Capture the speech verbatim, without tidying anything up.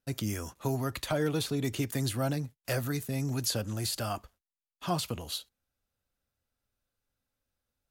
like you, who work tirelessly to keep things running, everything would suddenly stop. Hospitals,